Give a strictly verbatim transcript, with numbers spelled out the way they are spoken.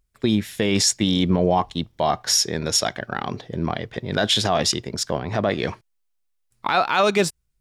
face the Milwaukee Bucks in the second round, in my opinion. That's just how I see things going. How about you? I, I would guess